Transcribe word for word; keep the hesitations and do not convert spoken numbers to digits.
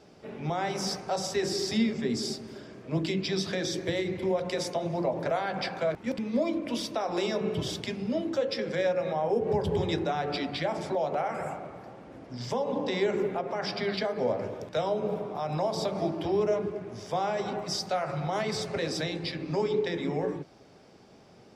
mais acessíveis no que diz respeito à questão burocrática, e muitos talentos que nunca tiveram a oportunidade de aflorar vão ter a partir de agora. Então, a nossa cultura vai estar mais presente no interior.